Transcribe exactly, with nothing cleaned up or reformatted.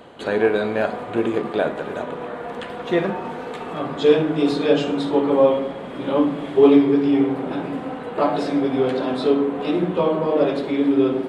Excited and yeah, really glad that it happened. Chetan? Um, Chetan, yesterday Ashwin spoke about, you know, bowling with you and practicing with you at times. So can you talk about that experience with the